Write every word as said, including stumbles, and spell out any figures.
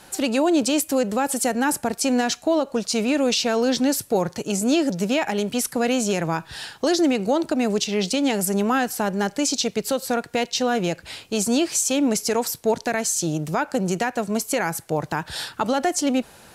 В регионе действует двадцать одна спортивная школа, культивирующая лыжный спорт. Из них две олимпийского резерва. Лыжными гонками в учреждениях занимаются тысяча пятьсот сорок пять человек. Из них семь мастеров спорта России, два кандидата в мастера спорта. Обладателями